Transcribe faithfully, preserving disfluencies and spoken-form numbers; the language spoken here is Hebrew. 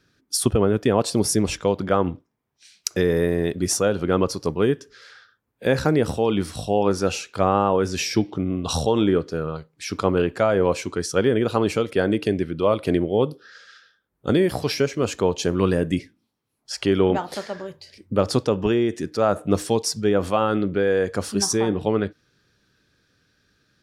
סופר מעניין אותי, אמרת שאתם עושים השקעות גם אה, בישראל וגם בארצות הברית, איך אני יכול לבחור איזה השקעה או איזה שוק נכון לי יותר, שוק האמריקאי או השוק הישראלי? אני אגיד לך מה אני שואל, כי אני כאינדיבידואל, כנמרוד, אני חושש מהשקעות שהן לא לידי. אז כאילו... בארצות הברית. בארצות הברית, את יודעת, נפוץ ביוון, בקפריסין, נכון. בכל מיני...